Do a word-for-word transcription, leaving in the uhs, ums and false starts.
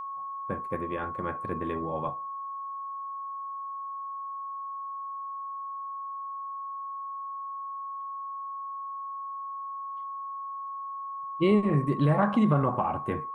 perché devi anche mettere delle uova. E le arachidi vanno a parte.